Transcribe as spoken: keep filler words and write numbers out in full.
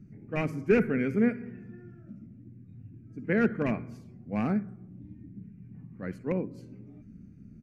The cross is different, isn't it? It's a bear cross. Why? Christ rose.